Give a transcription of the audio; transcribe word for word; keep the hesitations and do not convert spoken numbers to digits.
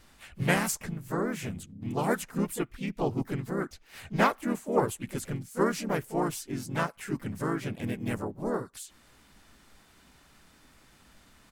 Mass conversions, large groups of people who convert, not through force, because conversion by force is not true conversion and it never works.